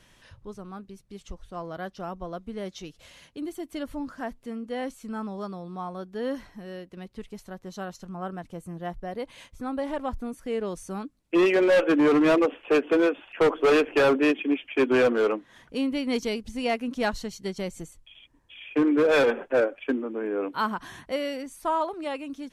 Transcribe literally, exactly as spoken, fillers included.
Bu zaman biz bir çox suallara cavab ala biləcəyik. İndi isə telefon xəttində Sinan olan olmalıdır. E, demək, Türkiyə Strateji Araşdırmalar Mərkəzinin rəhbəri. Sinan bəy, hər vaxtınız xeyir olsun. İyi günler diliyorum. Yalnız sesiniz çok zayıf geldiği için hiçbir şey duyamıyorum. İndi necək? Bizi yəqin ki, yaxşı eşidəcəksiniz. Şimdi evet, evet, şimdi duyuyorum. Aha, e, sualım yəqin ki,